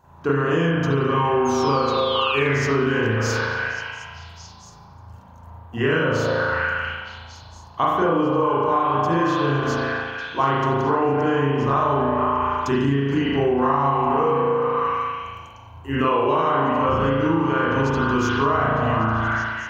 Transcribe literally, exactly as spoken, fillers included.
There are into those such incidents. Yes, I feel as though politicians like to throw things out to get people riled up. You know why? Because they do that just to distract you.